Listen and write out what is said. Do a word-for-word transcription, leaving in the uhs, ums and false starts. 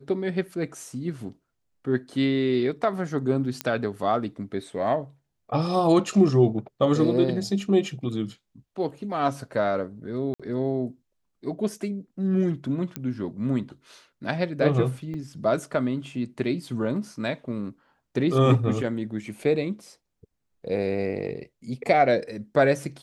tô meio reflexivo, porque eu tava jogando Stardew Valley com o pessoal. Ah, ótimo jogo. Tava jogando ele É, recentemente, inclusive. pô, que massa, cara. Eu, eu, eu gostei muito, muito do jogo, muito. Na realidade, eu Aham, fiz basicamente três runs, né, com três grupos de aham. amigos diferentes. É, e, cara, é, parece que